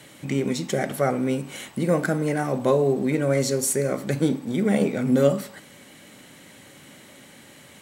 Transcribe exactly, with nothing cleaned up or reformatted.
did when she tried to follow me. You gonna come in all bold, you know, as yourself. You ain't enough.